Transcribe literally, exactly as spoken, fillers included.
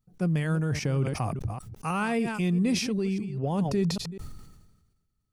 the Mariner showed up. I initially wanted